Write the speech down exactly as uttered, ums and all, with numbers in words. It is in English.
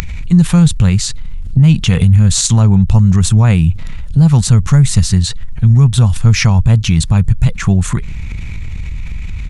In the first place, nature in her slow and ponderous way levels her processes and rubs off her sharp edges by perpetual free.